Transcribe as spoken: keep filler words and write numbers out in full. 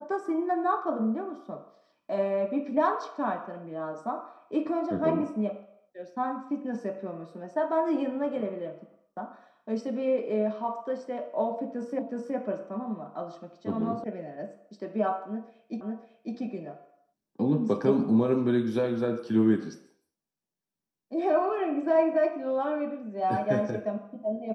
Hatta seninle ne yapalım biliyor musun? Ee, bir plan çıkartırım birazdan. İlk önce Hı hı. hangisini yapmak istiyorsun? Sen fitness yapıyor musun mesela? Ben de yanına gelebilirim fitness'ta. İşte bir e, hafta işte o fitness'ı fitness'ı yaparız, tamam mı? Alışmak Hı için. Ondan hı. sonra bineriz. İşte bir haftanın iki, iki günü. Olur bakalım. Umarım böyle güzel güzel kilo veririz. Ya umarım güzel güzel kilolar veririz ya. Gerçekten planını